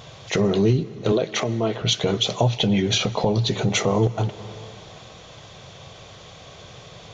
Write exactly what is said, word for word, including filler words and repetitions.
Generally, electron microscopes are often used for quality control and